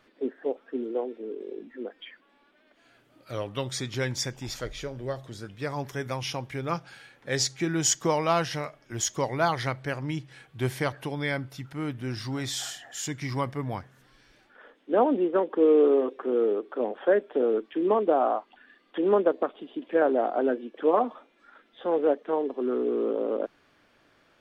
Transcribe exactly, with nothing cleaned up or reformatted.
et fort stimulant de, du match. Alors donc c'est déjà une satisfaction de voir que vous êtes bien rentré dans le championnat. Est-ce que le score large, le score large a permis de faire tourner un petit peu, de jouer ceux qui jouent un peu moins? Non, disons que, que, qu'en fait tout le monde a tout le monde a participé à la, à la victoire sans attendre le